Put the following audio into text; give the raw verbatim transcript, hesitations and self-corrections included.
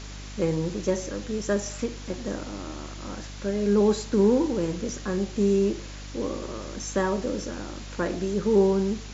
Then they just we just sit at the uh, very low stool where this auntie will sell those uh fried bee-hoon